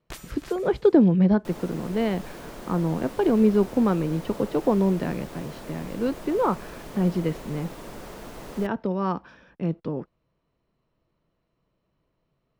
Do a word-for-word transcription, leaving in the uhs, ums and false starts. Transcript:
普通の人でも目立ってくるので、あのやっぱりお水をこまめにちょこちょこ飲んであげたりしてあげるっていうのは大事ですね。で、あとは、えっと